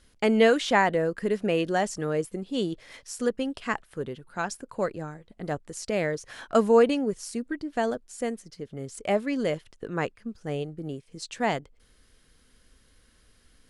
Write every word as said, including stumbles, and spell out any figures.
and no shadow could have made less noise than he, slipping cat-footed across the courtyard and up the stairs, avoiding with super-developed sensitiveness every lift that might complain beneath his tread.